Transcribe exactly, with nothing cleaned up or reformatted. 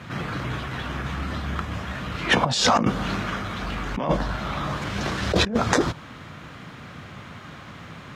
He's my son. Mum.